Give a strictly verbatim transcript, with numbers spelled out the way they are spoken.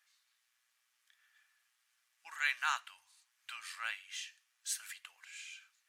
O reinado dos reis servidores.